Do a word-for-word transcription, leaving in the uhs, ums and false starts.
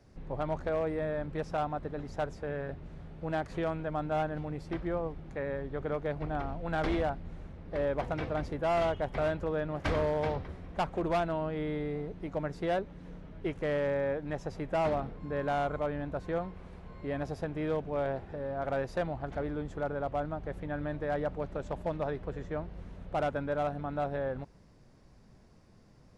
Pues vemos que hoy empieza a materializarse una acción demandada en el municipio, que yo creo que es una, una vía eh, bastante transitada, que está dentro de nuestro casco urbano y, y comercial, y que necesitaba de la repavimentación, y en ese sentido pues eh, agradecemos al Cabildo Insular de La Palma que finalmente haya puesto esos fondos a disposición para atender a las demandas del municipio.